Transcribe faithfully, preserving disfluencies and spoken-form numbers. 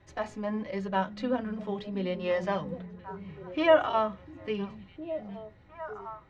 specimen is about two hundred forty million years old. Here are the